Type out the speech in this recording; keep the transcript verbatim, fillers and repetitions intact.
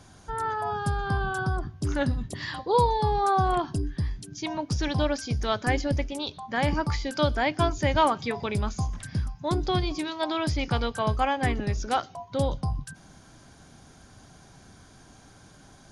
おー、沈黙するドロシーとは対照的に大拍手と大歓声が湧き起こります。本当に自分がドロシーかどうかわからないのですが、どう